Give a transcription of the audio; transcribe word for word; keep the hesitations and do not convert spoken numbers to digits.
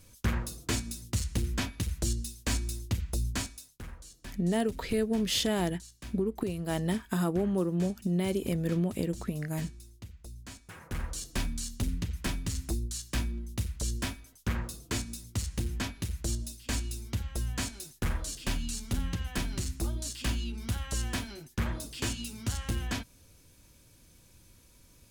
narukuhebwa omushahara gurikwingana ahabw'omurimo nari emirimo erikwingana.